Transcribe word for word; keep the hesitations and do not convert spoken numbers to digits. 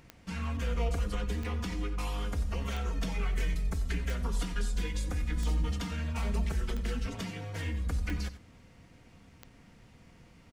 At all times I think I'm doing fine. No matter what I make, they never see mistakes making so much good. I don't care that they're just being fake.